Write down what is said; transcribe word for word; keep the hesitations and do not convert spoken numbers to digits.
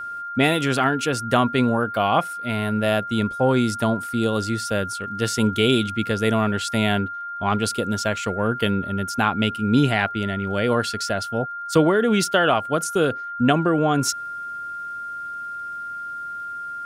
managers aren't just dumping work off, and that the employees don't feel, as you said, sort of disengaged because they don't understand, well, I'm just getting this extra work and, and it's not making me happy in any way or successful. So where do we start off? What's the number one